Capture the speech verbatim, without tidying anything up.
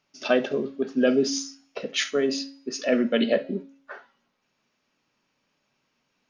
titled with Levis' catchphrase, Is everybody happy?